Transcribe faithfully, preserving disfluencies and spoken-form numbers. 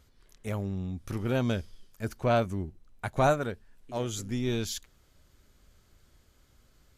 É um programa adequado à quadra, aos dias